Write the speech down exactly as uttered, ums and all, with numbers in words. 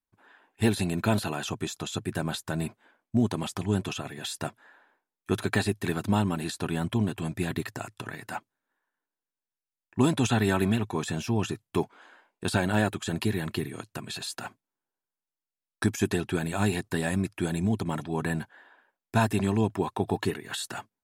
Helsingin kansalaisopistossa pitämästäni muutamasta luentosarjasta, jotka käsittelivät maailmanhistorian tunnetuimpia diktaattoreita. Luentosarja oli melkoisen suosittu ja sain ajatuksen kirjan kirjoittamisesta. Kypsyteltyäni aihetta ja emmittyäni muutaman vuoden, päätin jo luopua koko kirjasta.